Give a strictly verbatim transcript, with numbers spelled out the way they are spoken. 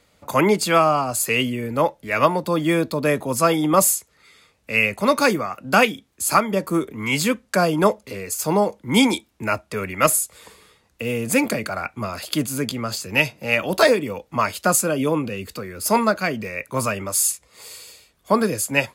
こんにちは、声優の山本優斗でございます。えー、この回はだいさんびゃくにじゅっかいの、えー、そのにになっております。えー、前回からまあ引き続きましてね、えー、お便りをまあひたすら読んでいくというそんな回でございます。ほんでですね、